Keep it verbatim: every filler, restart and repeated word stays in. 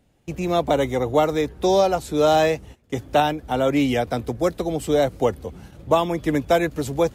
Para que resguarde todas las ciudades que están a la orilla, tanto puerto como ciudades puerto. Vamos a incrementar el presupuesto